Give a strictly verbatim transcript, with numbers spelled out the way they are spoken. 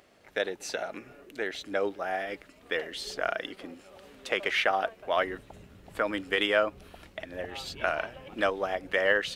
That it's um, there's no lag. There's uh, you can take a shot while you're filming video, and there's uh, no lag there.